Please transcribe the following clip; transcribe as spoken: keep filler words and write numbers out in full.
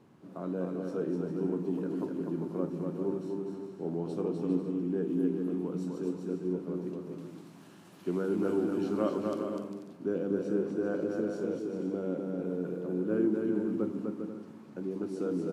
على إحصاء منظومة الحكم الديمقراطي في تونس ومواصلة بناء المؤسسات الديمقراطية، كما أنه إجراء لا أساس لا أساس أو لا يمكن أن يمس